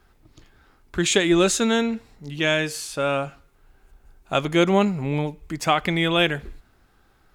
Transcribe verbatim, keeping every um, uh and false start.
Appreciate you listening. You guys uh, have a good one, and we'll be talking to you later.